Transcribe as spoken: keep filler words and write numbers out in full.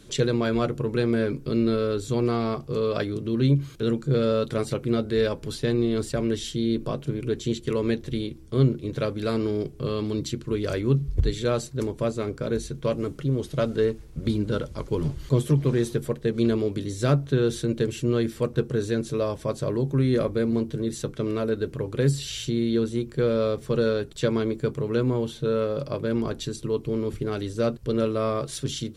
cele mai mari probleme în zona Aiudului, pentru că Transalpina de Apuseni înseamnă și patru virgulă cinci kilometri în intravilanul municipiului Aiud. Deja suntem în faza în care se toarnă primul strat de binder acolo. Constructorul este foarte bine mobilizat, suntem și noi foarte prezenți la fața locului, avem întâlniri săptămânale de progres și eu zic că fără cea mai mică problemă o să avem acest lot unu finalizat până la sfârșit